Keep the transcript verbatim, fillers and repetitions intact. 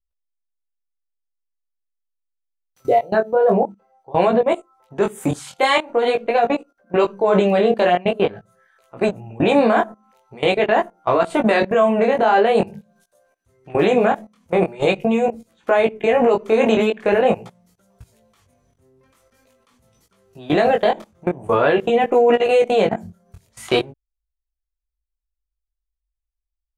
දැන් අපි බලමු කොහොමද මේ the fish tank project එක අපි block coding වලින් කරන්නේ කියලා. අපි මුලින්ම මේකට අවශ්‍ය background එක දාලා ඉමු. මුලින්ම මේ make new sprite කියන block එක delete කරලා ඉමු. ඊළඟට මේ world කියන tool එකේ තියෙන set